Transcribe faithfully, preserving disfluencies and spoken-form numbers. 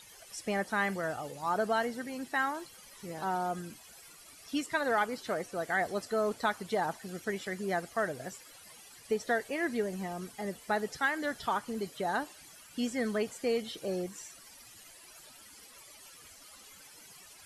span of time where a lot of bodies are being found. Yeah. Um, he's kind of their obvious choice. They're like, all right, let's go talk to Jeff because we're pretty sure he has a part of this. They start interviewing him, and it's, by the time they're talking to Jeff, he's in late stage AIDS.